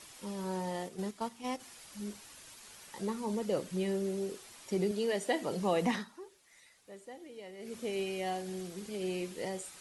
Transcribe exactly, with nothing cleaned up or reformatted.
Ờ, nó có khác, nó không có được như thì đương nhiên là sếp vẫn ngồi đó và sếp bây giờ thì thì, ờ, thì, ờ,